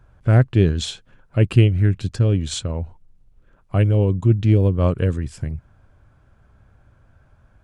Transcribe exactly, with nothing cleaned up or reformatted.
Fact is, I came here to tell you so. I know a good deal about everything.